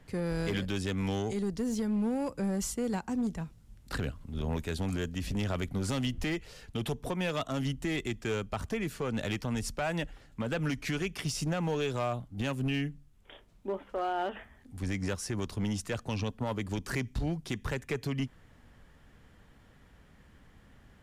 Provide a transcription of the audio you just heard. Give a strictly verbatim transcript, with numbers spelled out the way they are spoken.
Que... Et le deuxième mot Et le deuxième mot, euh, c'est la Hamida. Très bien, nous aurons l'occasion de la définir avec nos invités. Notre première invitée est euh, par téléphone, elle est en Espagne, Madame le curé Cristina Morera. Bienvenue. Bonsoir. Vous exercez votre ministère conjointement avec votre époux qui est prêtre catholique.